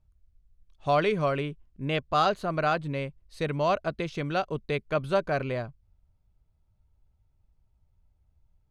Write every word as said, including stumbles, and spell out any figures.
ਹੌਲੀ ਹੌਲੀ, ਨੇਪਾਲ ਸਾਮਰਾਜ ਨੇ ਸਿਰਮੌਰ ਅਤੇ ਸ਼ਿਮਲਾ ਉੱਤੇ ਕਬਜ਼ਾ ਕਰ ਲਿਆ।